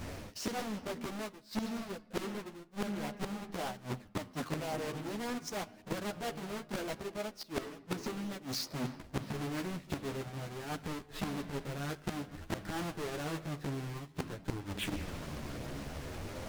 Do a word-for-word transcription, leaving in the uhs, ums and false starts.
Sarà in qualche modo simile a quello che viene a comunicare particolare ordinanza, verrà dato inoltre alla preparazione dei seminaristi. I seminaristi del ordinariato siano preparati a campo erauto femminilisti cattolici.